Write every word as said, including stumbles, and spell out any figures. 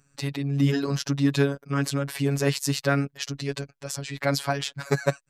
in Lille und studierte neunzehnhundertvierundsechzig dann studierte. Das ist natürlich ganz falsch.